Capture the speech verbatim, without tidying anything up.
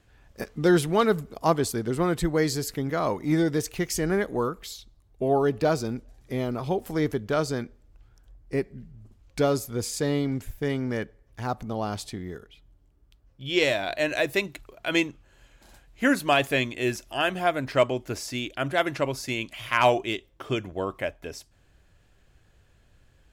There's one of, obviously, there's one of two ways this can go. Either this kicks in and it works, or it doesn't. And hopefully if it doesn't, it does the same thing that happened the last two years. Yeah. And I think, I mean, here's my thing is I'm having trouble to see, I'm having trouble seeing how it could work at this.